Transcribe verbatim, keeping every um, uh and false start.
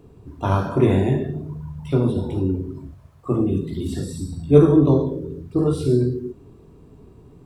다 불에 태워졌던 그런 일들이 있었습니다. 여러분도 들었을